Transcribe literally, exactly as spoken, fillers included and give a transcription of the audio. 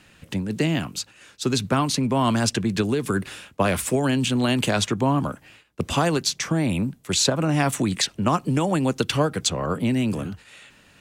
the dams. So this bouncing bomb has to be delivered by a four-engine Lancaster bomber. The pilots train for seven and a half weeks, not knowing what the targets are in England.